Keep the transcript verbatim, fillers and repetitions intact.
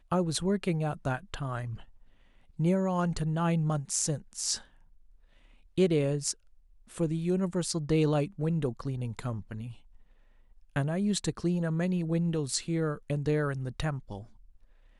I was working at that time, near on to nine months since. It is for the Universal Daylight Window Cleaning Company, and I used to clean a many windows here and there in the temple.